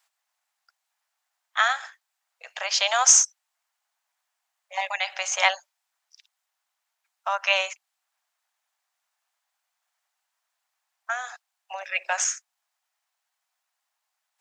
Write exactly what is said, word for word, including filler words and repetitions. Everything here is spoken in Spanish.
Ah, ¿rellenos de algo en especial? Okey. Ah, muy ricos.